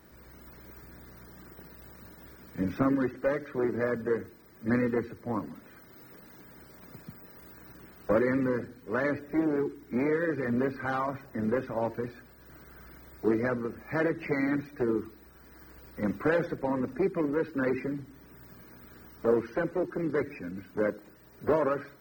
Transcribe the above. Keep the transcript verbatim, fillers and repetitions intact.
In some respects, we've had uh, many disappointments. But in the last few years in this house, in this office, we have had a chance to impress upon the people of this nation those simple convictions that brought us